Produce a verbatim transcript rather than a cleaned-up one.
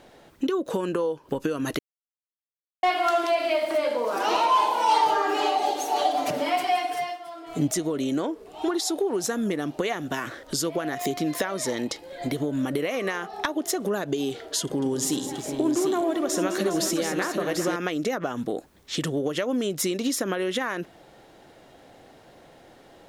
ndi ukhondo popewa mate. Mdziko lino muli sukulu za mmera mpoyamba zokwana thirteen thousand ndipo m'madera ena akutsegulabe sukuluzi. Unduna woti pasamakhale kusiyana pakati pa amayi ndi abambo, chitukuko cha kumidzi ndi chisamaliro cha anthu